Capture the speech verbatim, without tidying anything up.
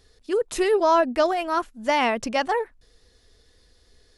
You two are going off there together?